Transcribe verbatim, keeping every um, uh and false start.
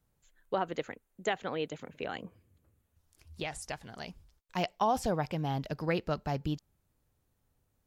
will have a different, definitely a different feeling. Yes, definitely. I also recommend a great book by B.